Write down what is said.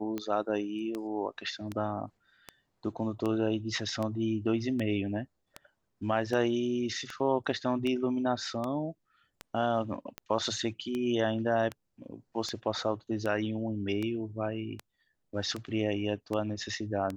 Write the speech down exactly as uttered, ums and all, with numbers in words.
usado aí o, a questão da, do condutor aí de seção de dois e meio, né? Mas aí, se for questão de iluminação, ah, possa ser que ainda é, você possa utilizar aí um e meio, vai, vai suprir aí a tua necessidade.